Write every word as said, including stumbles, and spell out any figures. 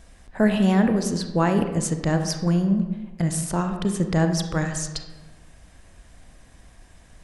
Her hand was as white as a dove's wing and as soft as a dove's breast.